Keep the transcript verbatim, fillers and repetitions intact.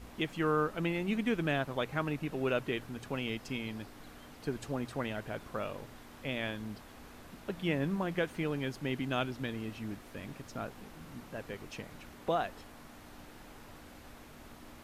if you're, I mean, and you can do the math of like how many people would update from the twenty eighteen to the twenty twenty iPad Pro. And again, my gut feeling is maybe not as many as you would think. It's not that big a change. But